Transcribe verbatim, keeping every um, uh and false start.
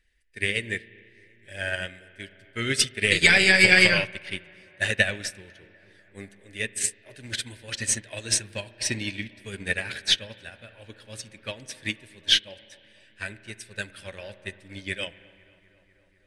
Trainer, ähm, der, der böse Trainer ja, ja, ja, ja. der hat auch ein Tor schon. Und, und jetzt, du musst dir mal vorstellen, es sind alles erwachsene Leute, die in einem Rechtsstaat leben, aber quasi der ganze Frieden von der Stadt hängt jetzt von diesem Karate-Turnier ab.